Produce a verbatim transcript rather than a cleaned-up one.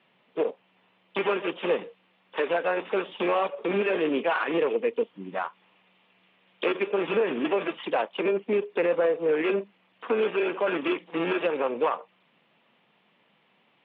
또 이번 조치는 대사관 설치와 국민의 의미가 아니라고 밝혔습니다. 에이피통신은 이번 조치가 최근 키예프 제네바에서 열린 통일교육권 및 국무장관과